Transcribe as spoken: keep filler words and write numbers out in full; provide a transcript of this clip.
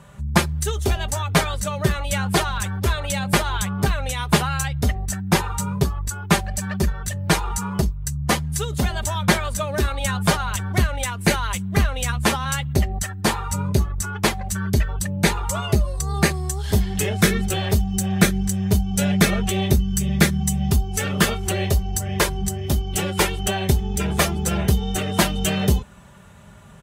Two trailer park girls go round the outside, round the outside, round the outside. Two trailer park girls go round the outside, round the outside, round the outside. Guess who's back, back again? Tell a friend. Guess who's back, guess who's back, guess who's back.